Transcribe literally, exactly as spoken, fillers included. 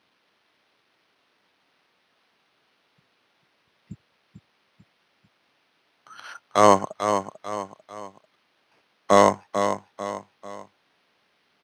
آه، آه، آه، آه. آه، آه، آه، آه.